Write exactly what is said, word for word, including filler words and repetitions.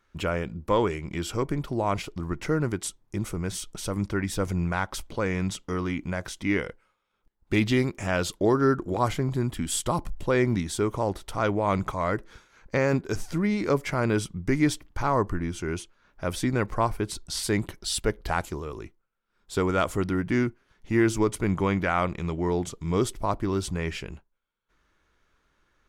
Giant Boeing is hoping to launch the return of its infamous seven thirty-seven MAX planes early next year. Beijing has ordered Washington to stop playing the so-called Taiwan card, and three of China's biggest power producers have seen their profits sink spectacularly. So without further ado, here's what's been going down in the world's most populous nation.